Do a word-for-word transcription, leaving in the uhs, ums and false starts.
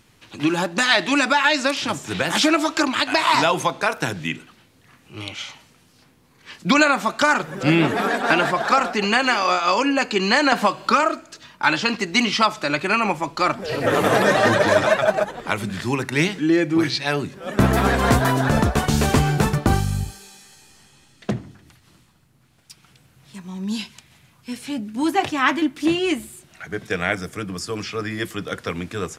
دول هات بقى، دول بقى عايز اشرب عشان افكر معاك بقى. لو فكرت هديلك. ماشي دول. انا فكرت مم. انا فكرت ان انا اقول لك ان انا فكرت علشان تديني شفطه، لكن انا ما فكرتش. عارف اديتهولك ليه؟ ليه يا دول؟ وحش قوي. يا مامي افرد بوزك يا عادل بليز. حبيبتي انا عايز افرده بس هو مش راضي يفرد اكتر من كده.